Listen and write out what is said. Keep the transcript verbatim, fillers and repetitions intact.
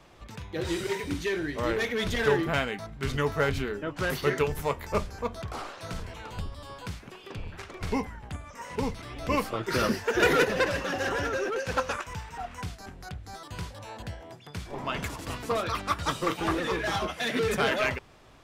Yeah, you're making me jittery. Right. You're making me jittery. Don't panic. There's no pressure. No pressure. But don't fuck up. Fucked up. Oh my god. Fuck.